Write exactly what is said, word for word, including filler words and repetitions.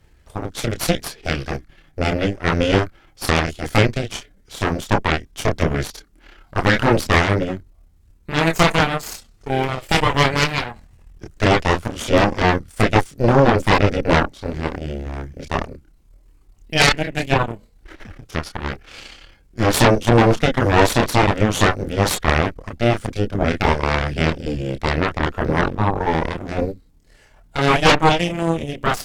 produktivitetshelte, nemlig Amir Salih Effendic, som står bag Todoist. Og velkommen til dig, Amir. Mange tak, Anders. Det er fedt at være med her. Det er glad for, du siger. Fik jeg nogenlunde færdigt dit navn sådan her i, uh, i starten? Ja, det, det gjorde du. Tak skal du have. Ja, som, som jeg måske kan høre, så taler vi jo sammen via Skype, og det er fordi, du ikke er her i Danmark eller København, hvor er du henne? Uh, jeg er bare lige nu i Barcelona.